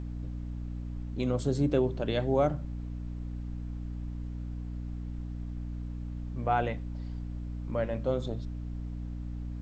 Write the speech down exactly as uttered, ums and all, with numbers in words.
Y no sé si te gustaría jugar. Vale. Bueno, entonces